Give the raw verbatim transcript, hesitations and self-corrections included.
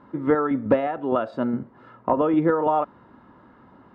very bad lesson. Although you hear a lot of